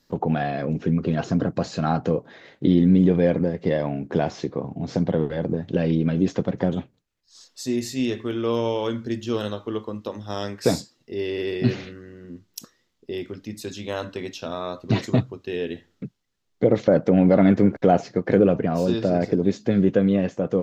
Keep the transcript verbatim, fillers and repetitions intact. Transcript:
come un film che mi ha sempre appassionato, Il Miglio Verde, che è un classico, un sempreverde. L'hai mai visto per caso? Sì, sì, è quello in prigione, no? Quello con Tom Sì. Hanks e, mm, e quel tizio gigante che ha tipo dei superpoteri. Perfetto, un- veramente un classico. Credo la prima Sì, sì, volta sì. che l'ho visto in vita mia è stato